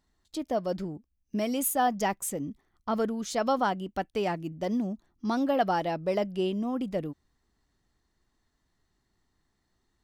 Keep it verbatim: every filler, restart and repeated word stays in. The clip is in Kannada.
ನಿಶ್ಚಿತ ವಧು ಮೆಲಿಸಾ ಜಾಕ್ಸನ್ ಅವರು ಶವವಾಗಿ ಪತ್ತೆಯಾಗಿದ್ದನ್ನು ಮಂಗಳವಾರ ಬೆಳಗ್ಗೆ ನೋಡಿದರು.